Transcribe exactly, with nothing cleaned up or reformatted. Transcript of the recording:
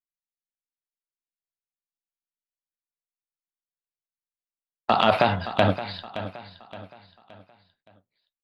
آه، آه، فاهمك فاهمك